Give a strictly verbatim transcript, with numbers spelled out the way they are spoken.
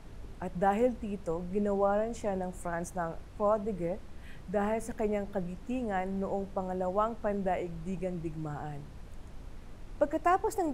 At dahil dito, ginawaran siya ng France ng Croix de Guerre dahil sa kanyang kagitingan noong pangalawang pandaigdigang digmaan. Pagkatapos ng